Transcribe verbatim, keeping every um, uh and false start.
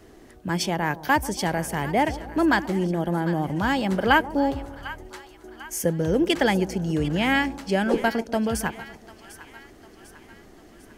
Masyarakat secara sadar mematuhi norma-norma yang berlaku. Sebelum kita lanjut videonya, jangan lupa klik tombol subscribe.